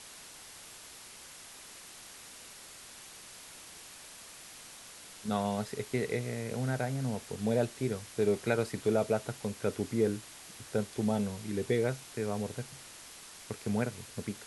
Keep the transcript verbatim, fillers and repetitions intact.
No, si- es que es una araña no, pues muere al tiro. Pero claro, si tú la aplastas contra tu piel, está en tu mano y le pegas, te va a morder. Porque muerde, no pica.